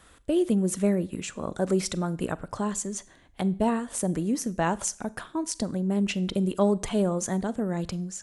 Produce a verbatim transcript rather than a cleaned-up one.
Bathing was very usual, at least among the upper classes, and baths and the use of baths are constantly mentioned in the old tales and other writings.